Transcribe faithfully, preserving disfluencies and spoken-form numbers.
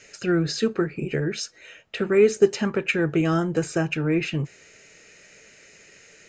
through superheaters to raise the temperature beyond the saturation.